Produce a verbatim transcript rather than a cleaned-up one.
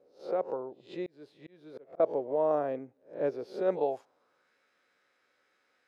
Supper, Jesus uses a cup of wine as a symbol